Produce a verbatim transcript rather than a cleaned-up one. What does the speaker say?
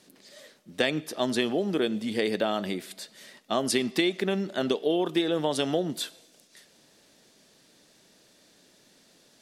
Denkt aan zijn wonderen die hij gedaan heeft, aan zijn tekenen en de oordelen van zijn mond.